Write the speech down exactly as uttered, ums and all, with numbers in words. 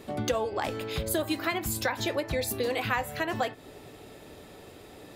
dough-like. So if you kind of stretch it with your spoon, it has kind of like